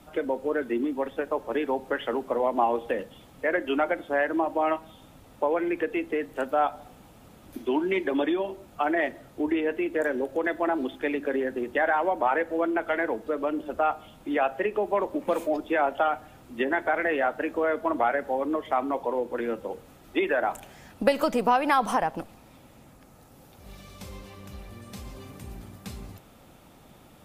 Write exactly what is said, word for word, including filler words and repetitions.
કે બપોરે ધીમી પડશે તો ફરી રોપવે શરૂ કરવામાં આવશે, ત્યારે જુનાગઢ શહેરમાં પણ પવનની ગતિ તેજ થતા ધૂળની ડમરીઓ અને ઉડી હતી, ત્યારે લોકોને પણ આ મુશ્કેલી કરી હતી। ત્યારે આવા ભારે પવનના કારણે રોપવે બંધ થતા યાત્રિકો પણ ઉપર પહોંચ્યા હતા, જેના કારણે યાત્રિકોએ પણ ભારે પવનનો સામનો કરવો પડ્યો હતો। જી ધરા, બિલકુલથી ભાવિના આભાર આપનો।